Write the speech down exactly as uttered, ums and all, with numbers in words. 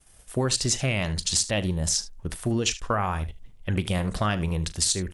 forced his hands to steadiness with foolish pride, and began climbing into the suit.